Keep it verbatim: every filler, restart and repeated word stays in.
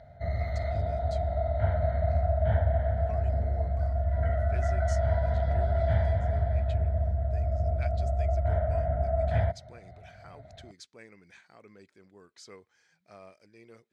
explain them and how to make them work. So, uh, Anina,